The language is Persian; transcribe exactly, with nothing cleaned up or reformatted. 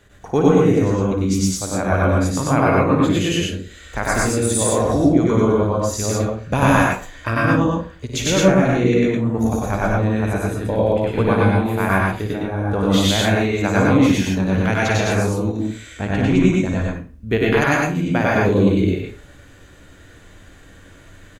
کل اعتماد لیست و در افغانستان برقرار بشه. تفسیر بسیار خوب یا برنامه بسیار بد، اما چرا برای اون مخاطبان از اتفاق که علمای فرقی دانشور زمانیشون دارن اینقدر جذاب بود؟ من که می‌دیدم به قدری برای